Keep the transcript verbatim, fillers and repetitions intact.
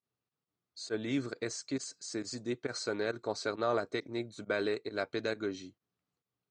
Ce livre esquisse ses idées personnelles concernant la technique du ballet et la pédagogie.